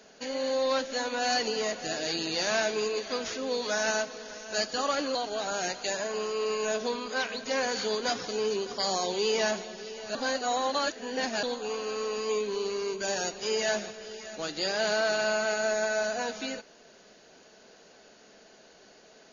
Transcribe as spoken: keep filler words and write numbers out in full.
وثمانية أيام حسوما فترى المرعى كأنهم أعجاز نخل خاوية فهل أرت لها من باقية وجاء فرعون